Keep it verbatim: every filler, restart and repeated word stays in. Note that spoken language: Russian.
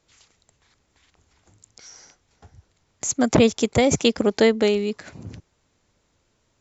смотреть китайский крутой боевик